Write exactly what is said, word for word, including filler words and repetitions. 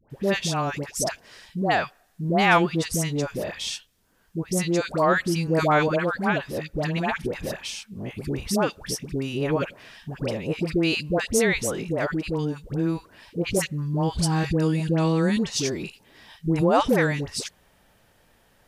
fish and all that good stuff. No, now we just send you a fish. We send you a card so you can go buy whatever kind of fish. It doesn't even have to be a fish. I mean, it could be smokes. It could be, you know what, I'm kidding. It could be, but seriously, there are people who, who it's a multi-billion dollar industry. The welfare industry.